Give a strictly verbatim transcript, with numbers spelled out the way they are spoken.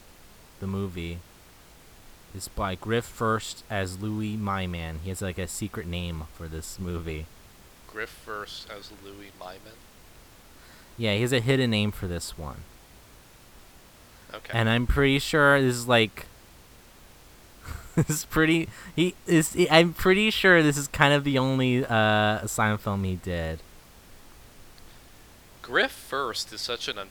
the movie, is by Griff First as Louis Myman. He has like a secret name for this movie. Griff First as Louis Myman? Yeah, he has a hidden name for this one. Okay. And I'm pretty sure this is like... this is pretty... He is. He, I'm pretty sure this is kind of the only uh, silent film he did. Griff First is such an